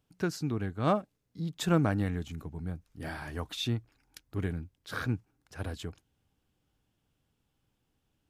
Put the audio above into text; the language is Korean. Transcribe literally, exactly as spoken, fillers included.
비틀스 노래가 이처럼 많이 알려진 거 보면 야 역시 노래는 참 잘하죠.